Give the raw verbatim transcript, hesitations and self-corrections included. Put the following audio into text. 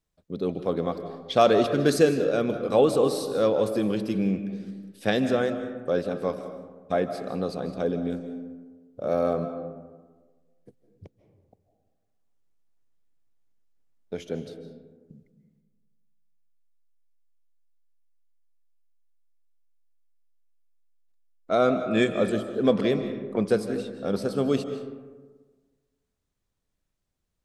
mit Europa gemacht. Schade, ich bin ein bisschen ähm, raus aus, äh, aus dem richtigen Fan-Sein, weil ich einfach Zeit anders einteile mir. Ähm, das stimmt. Ähm, nö, also ich immer Bremen grundsätzlich. Äh, das heißt mal, wo ich